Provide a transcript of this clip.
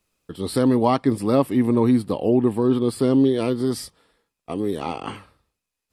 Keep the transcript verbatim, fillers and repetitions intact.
So Sammy Watkins left, even though he's the older version of Sammy. I just, I mean, I,